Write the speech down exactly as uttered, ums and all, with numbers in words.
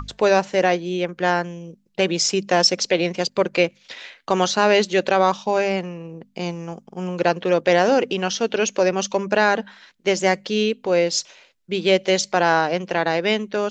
puedo hacer allí en plan de visitas, experiencias, porque como sabes, yo trabajo en, en un gran tour operador y nosotros podemos comprar desde aquí, pues, billetes para entrar a eventos